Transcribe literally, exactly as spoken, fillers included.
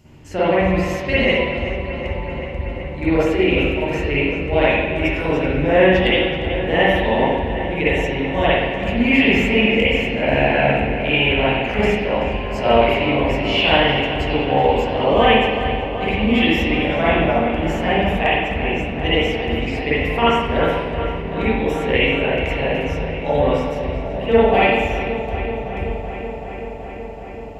So when you spin it, you will see, obviously, white. These colours are merging, therefore, you get to see white. You can usually see this uh, in like crystal. So if you obviously shine it towards a light, you can usually see a rainbow. And the same effect is this. If you spin it fast enough, you will see that it turns almost pure white.